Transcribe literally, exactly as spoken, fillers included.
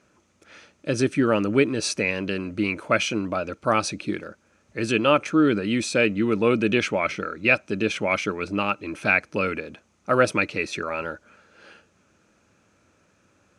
As if you're on the witness stand and being questioned by the prosecutor. Is it not true that you said you would load the dishwasher, yet the dishwasher was not in fact loaded? I rest my case, Your Honor.